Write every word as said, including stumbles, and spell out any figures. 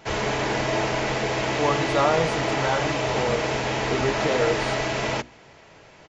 For his eyes into Madame Tour, the rich heiress.